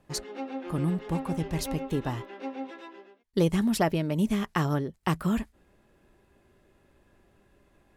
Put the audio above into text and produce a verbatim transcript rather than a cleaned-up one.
con un poco de perspectiva. Le damos la bienvenida a All, a Cor